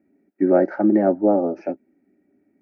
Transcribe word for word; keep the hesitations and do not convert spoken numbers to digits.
tu vas être amené à voir chaque